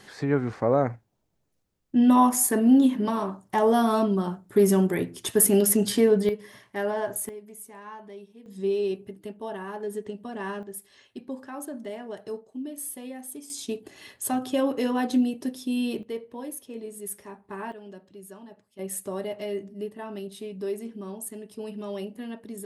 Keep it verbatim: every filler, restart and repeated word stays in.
Você já ouviu falar? Nossa, minha irmã, ela ama Prison Break. Tipo assim, no sentido de ela ser viciada e rever temporadas e temporadas. E por causa dela, eu comecei a assistir. Só que eu, eu admito que depois que eles escaparam da prisão, né? Porque a história é literalmente dois irmãos, sendo que um irmão entra na prisão.